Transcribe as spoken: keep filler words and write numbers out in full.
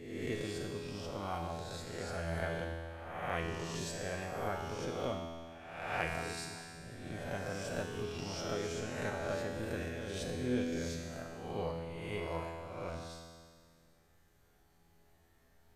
itse luonnollisesti kesäajan käytön vaikutuksista ja ne vaikutukset on haitallisia. Yhtään tämmöistä tutkimusta, jos kerrottaisiin, että mitä se hyötyä siitä on, ei ole olemassa.